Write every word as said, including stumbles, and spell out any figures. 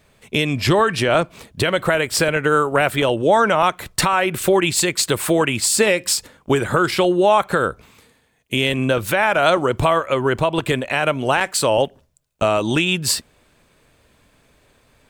In Georgia, Democratic Senator Raphael Warnock tied forty-six to forty-six with Herschel Walker. In Nevada, Repu- Republican Adam Laxalt uh, leads